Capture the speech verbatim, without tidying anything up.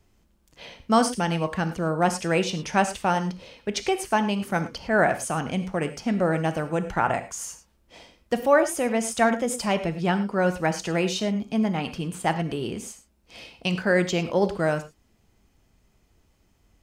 Most money will come through a restoration trust fund, which gets funding from tariffs on imported timber and other wood products. The Forest Service started this type of young growth restoration in the nineteen seventies, encouraging old growth